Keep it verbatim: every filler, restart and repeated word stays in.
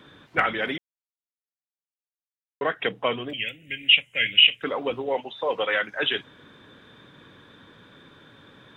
نعم، يعني يركب قانونيا من شقين. الشق الأول هو مصادرة، يعني من أجل